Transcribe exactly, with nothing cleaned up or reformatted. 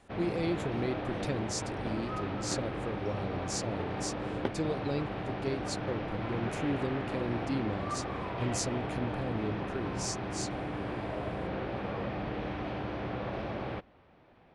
We ate or made pretence to eat, and sat for a while in silence, till at length the gates opened, and through them came Demas and some companion priests.